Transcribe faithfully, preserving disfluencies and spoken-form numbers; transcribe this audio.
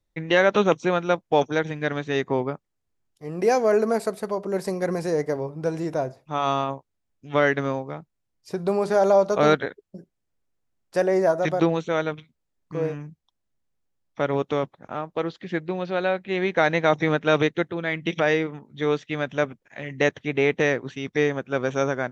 India का तो सबसे मतलब पॉपुलर सिंगर में से एक होगा। इंडिया वर्ल्ड में सबसे पॉपुलर सिंगर में से एक है वो, दलजीत आज। हाँ, वर्ल्ड में होगा। सिद्धू मूसेवाला होता तो और चले ही जाता, पर सिद्धू मूसेवाला भी- कोई। हम्म पर वो तो अब हाँ, पर उसकी सिद्धू मूसेवाला के भी गाने काफी मतलब, एक तो टू नाइनटी फाइव जो उसकी मतलब डेथ की डेट है, उसी पे मतलब ऐसा था गाना।